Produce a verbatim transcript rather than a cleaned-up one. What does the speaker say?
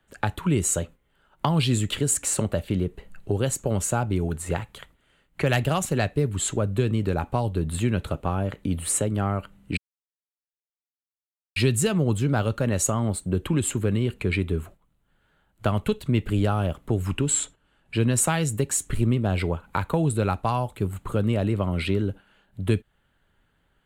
À tous les saints, en Jésus-Christ qui sont à Philippe, aux responsables et aux diacres, que la grâce et la paix vous soient données de la part de Dieu notre Père et du Seigneur Jésus. Je dis à mon Dieu ma reconnaissance de tout le souvenir que j'ai de vous. Dans toutes mes prières pour vous tous, je ne cesse d'exprimer ma joie à cause de la part que vous prenez à l'Évangile depuis